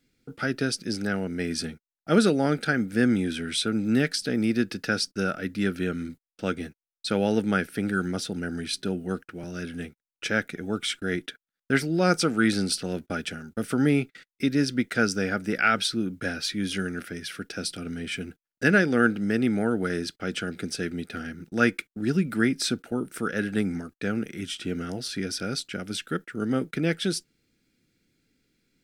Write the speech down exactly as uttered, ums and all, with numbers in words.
PyTest is now amazing. I was a longtime Vim user, so next I needed to test the IdeaVim plugin. So all of my finger muscle memory still worked while editing. Check, it works great. There's lots of reasons to love PyCharm, but for me, it is because they have the absolute best user interface for test automation. Then I learned many more ways PyCharm can save me time, like really great support for editing Markdown, H T M L, C S S, JavaScript, remote connections.